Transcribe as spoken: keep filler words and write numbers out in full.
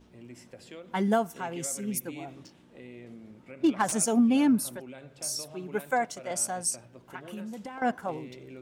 I love how he sees the world. He has his own names for this. We refer to this as cracking the Dara code.